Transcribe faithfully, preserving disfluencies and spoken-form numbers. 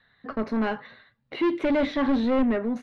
quand on a pu télécharger, mais bon,